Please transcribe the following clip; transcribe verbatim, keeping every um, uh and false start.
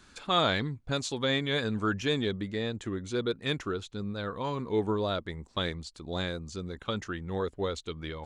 time, Pennsylvania and Virginia began to exhibit interest in their own overlapping claims to lands in the country northwest of the Ohio.